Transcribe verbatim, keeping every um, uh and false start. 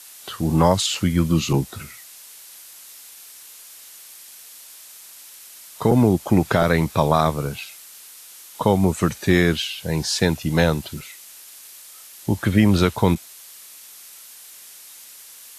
o nosso e o dos outros. Como colocar em palavras, como verter em sentimentos o que vimos acontecer